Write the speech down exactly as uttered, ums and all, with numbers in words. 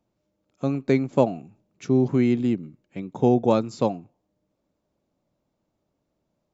Ng Teng Fong Choo Hwee Lim and Koh Guan Song